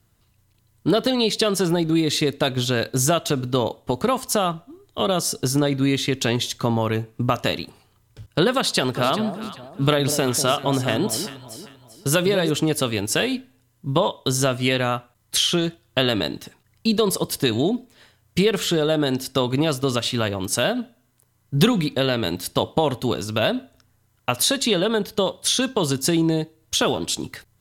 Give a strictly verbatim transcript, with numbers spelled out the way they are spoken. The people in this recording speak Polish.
Na tylnej ściance znajduje się także zaczep do pokrowca oraz znajduje się część komory baterii. Lewa ścianka Braille Sensa On Hand zawiera już nieco więcej, bo zawiera trzy elementy. Idąc od tyłu, pierwszy element to gniazdo zasilające, drugi element to port U S B, a trzeci element to trzypozycyjny przełącznik.